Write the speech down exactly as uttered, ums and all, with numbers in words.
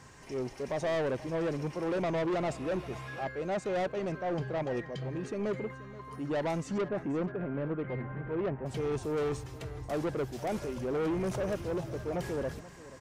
que usted pasaba por aquí, no había ningún problema, no habían accidentes. Apenas se ha pavimentado un tramo de cuatro mil cien metros y ya van siete accidentes en menos de cuarenta y cinco días. Entonces eso es algo preocupante y yo le doy un mensaje a todas las personas que por aquí